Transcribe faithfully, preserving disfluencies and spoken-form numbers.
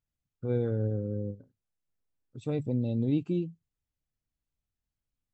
آه، شايف ان انريكي